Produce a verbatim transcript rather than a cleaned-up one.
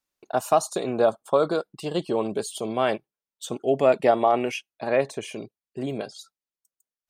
erfasste in der Folge die Region bis zum Main, zum obergermanisch-raetischen Limes.